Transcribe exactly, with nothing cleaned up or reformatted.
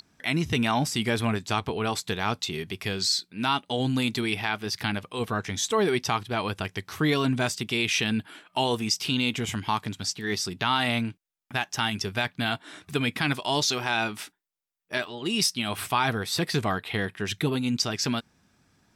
Anything else that you guys wanted to talk about? What else stood out to you? Because not only do we have this kind of overarching story that we talked about with like the Creel investigation, all of these teenagers from Hawkins mysteriously dying, that tying to Vecna, but then we kind of also have at least, you know, five or six of our characters going into like some of